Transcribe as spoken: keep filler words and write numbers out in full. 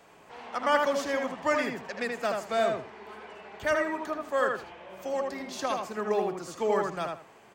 And Mark O'Shea was brilliant amidst that spell. Kerry would convert fourteen shots in a row with the scores in that